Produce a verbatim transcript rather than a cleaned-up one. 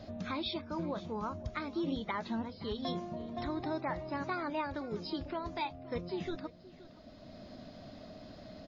还是和我国暗地里达成了协议，偷偷的将大量的武器装备和技术投